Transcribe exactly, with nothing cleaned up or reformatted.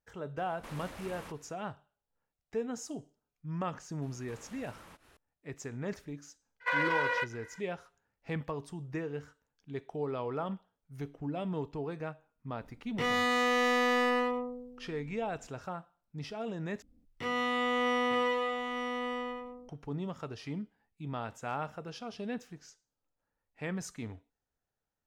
צריך לדעת מה תהיה התוצאה. תנסו, מקסימום זה יצליח. אצל נטפליקס, לא רק שזה הצליח, הם פרצו דרך לכל העולם, וכולם מאותו רגע מעתיקים אותם. כשהגיעה ההצלחה, נשאר לנטפליקס קופונים החדשים עם ההצעה החדשה של נטפליקס. הם הסכימו.